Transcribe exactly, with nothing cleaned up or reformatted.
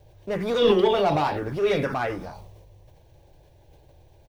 เนี่ยพี่ก็รู้ว่ามันระบาดอยู่แล้วพี่ก็ยังจะไปอีกอ่ะ